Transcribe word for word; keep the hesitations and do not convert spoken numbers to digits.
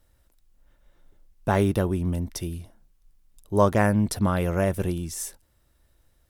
Bide a wee minty, log in to my reveries.